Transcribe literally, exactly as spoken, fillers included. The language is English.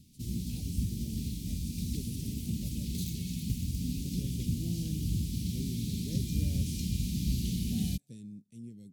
And you have a